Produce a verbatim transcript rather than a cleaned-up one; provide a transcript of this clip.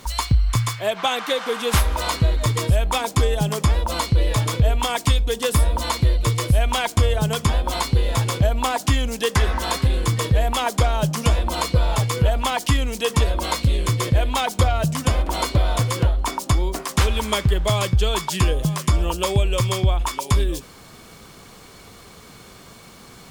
ẹ bá ń ké pe Jésù, ẹ bá ń pe ànábì, ẹ máa ké pe Jésù, ẹ máa pe ànábì, ẹ máa kírun dédé, ẹ máa gba àdúrà, ẹ máa kírun dédé, ẹ máa gba àdúrà. Wo Holy Michael bá wa jọ́ọ̀jì rẹ̀, ìrànlọ́wọ́ lọmọ wa.